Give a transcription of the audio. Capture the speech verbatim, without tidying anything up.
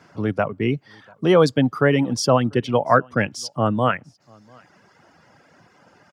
I believe that would be, Leo has been creating and selling digital art prints online.